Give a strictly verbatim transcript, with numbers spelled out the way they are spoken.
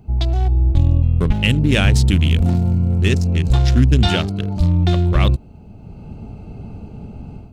From N B I Studio, this is Truth and Justice, a proud